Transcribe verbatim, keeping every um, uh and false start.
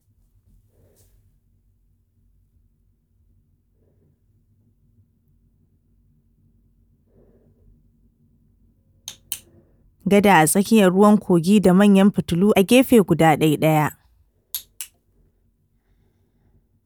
Gada a tsakiyar ruwan kogi da manyan fitilu a gefe guda ɗaiɗaya.